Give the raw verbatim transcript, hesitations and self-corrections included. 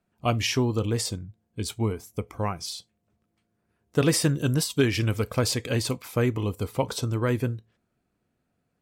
I'm sure the lesson is worth the price. The lesson in this version of the classic Aesop fable of the Fox and the Raven: